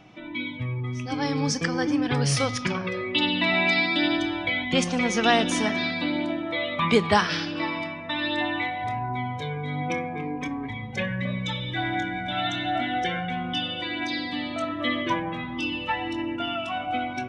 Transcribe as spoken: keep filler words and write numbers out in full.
Слова и музыка Владимира Высоцкого. Песня называется «Беда».